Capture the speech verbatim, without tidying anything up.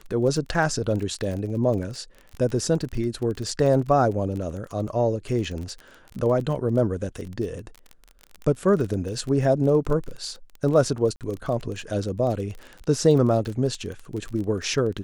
There was a tacit understanding among us that the centipedes were to stand by one another on all occasions, though I don't remember that they did. But further than this we had no purpose, unless it was to accomplish as a body the same amount of mischief which we were sure to